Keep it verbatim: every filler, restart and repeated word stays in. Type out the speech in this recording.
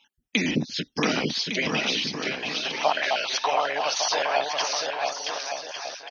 It's Bruce Finish. Final score was seven to seven.